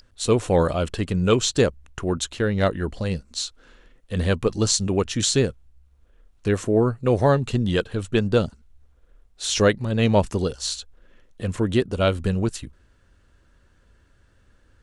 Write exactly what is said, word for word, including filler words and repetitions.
So far I have taken no step towards carrying out your plans, and have but listened to what you said. Therefore no harm can yet have been done. Strike my name off the list, and forget that I have been with you.